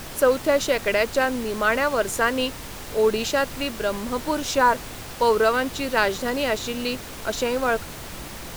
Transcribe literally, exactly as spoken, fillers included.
चवथ्या शेंकड्याच्या निमाण्या वर्सांनी ओडिशांतली ब्रह्मपूर शार पौरवांची राजधानी आशिल्ली अशेंय वळख